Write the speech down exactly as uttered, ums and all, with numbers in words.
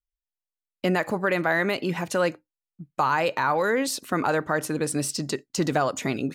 in that corporate environment, you have to like buy hours from other parts of the business to de- to develop training.